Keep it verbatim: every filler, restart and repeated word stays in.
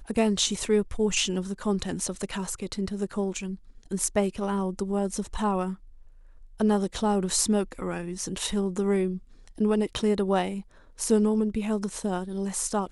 Again she threw a portion of the contents of the casket into the cauldron, and spake aloud the words of power. Another cloud of smoke arose and filled the room, and when it cleared away, Sir Norman beheld a third and less stark